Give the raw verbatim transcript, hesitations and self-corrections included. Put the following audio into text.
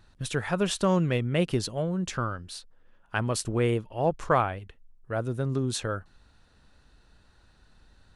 Mister Heatherstone may make his own terms. I must waive all pride rather than lose her.